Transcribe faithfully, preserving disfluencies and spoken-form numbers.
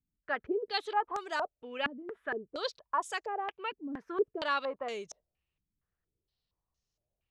कठिन कसरत हमरा पूरा दिन संतुष्ट आ सकारात्मक महसूस कराबैत अछि।